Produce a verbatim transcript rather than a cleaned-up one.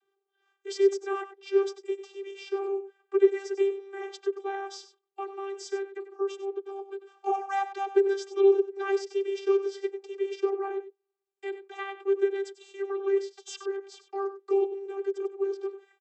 This is not just a T V show, but it is a masterclass on mindset and personal development, all wrapped up in this little nice T V show, this hidden T V show, right? And packed within its humor-laced scripts are golden nuggets of wisdom